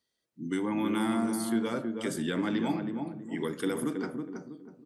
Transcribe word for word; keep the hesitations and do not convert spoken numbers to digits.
Vivo en una ciudad que se llama Limón, igual que la fruta.